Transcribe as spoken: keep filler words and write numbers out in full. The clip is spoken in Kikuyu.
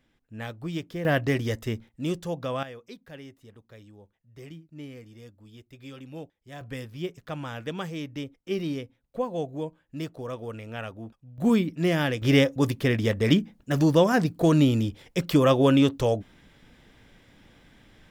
Na ngui ĩkĩra nderi atĩ nĩ ũtonga wayo ĩikarĩtie ndũkaiywo. Nderi nĩ yerire ngui ĩtige ũrimũ yambe ĩthiĩ ĩkamathe mahĩndĩ ĩrĩe, kwaga ũguo nĩ kũragwo nĩ ng'aragu. Ngui nĩ yaregire gũthikĩrĩria nderi na thutha wa thikũ nini ĩkĩũragwo nĩ ũtonga.